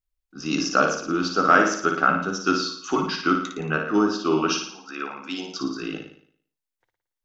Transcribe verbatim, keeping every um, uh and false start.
Sie ist als Österreichs bekanntestes Fundstück im Naturhistorischen Museum Wien zu sehen.